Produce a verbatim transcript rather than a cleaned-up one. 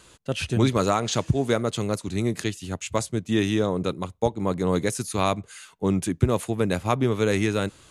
Das stimmt. Muss ich mal sagen, Chapeau, wir haben das schon ganz gut hingekriegt. Ich habe Spaß mit dir hier und das macht Bock, immer neue Gäste zu haben. Und ich bin auch froh, wenn der Fabi mal wieder hier sein